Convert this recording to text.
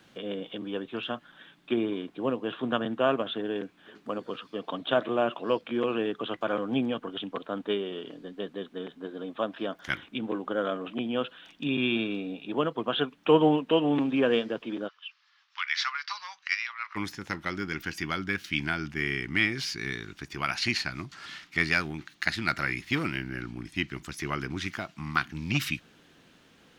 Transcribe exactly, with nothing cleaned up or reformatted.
eh, en Villaviciosa, que, que bueno, que es fundamental, va a ser eh, bueno, pues con charlas, coloquios, eh, cosas para los niños, porque es importante desde, desde, desde la infancia claro. involucrar a los niños, y, y bueno, pues va a ser todo, todo un día de, de actividades. Bueno, y sobre todo quería hablar con usted, alcalde, del festival de final de mes, eh, el Festival Asisa, ¿no? Que es ya un, casi una tradición en el municipio, un festival de música magnífico.